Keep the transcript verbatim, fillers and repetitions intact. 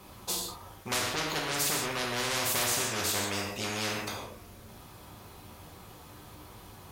marcó el comienzo de una nueva fase de sometimiento.